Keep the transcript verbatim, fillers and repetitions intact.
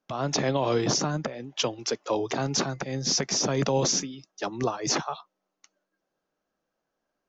爸請我去山頂種植道間餐廳食西多士飲奶茶